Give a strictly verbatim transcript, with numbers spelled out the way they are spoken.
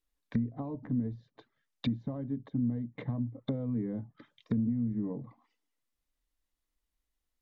The alchemist decided to make camp earlier than usual.